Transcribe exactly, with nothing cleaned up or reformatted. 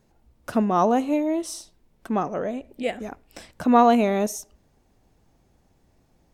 Kamala Harris. Kamala, right? Yeah. Yeah. Kamala Harris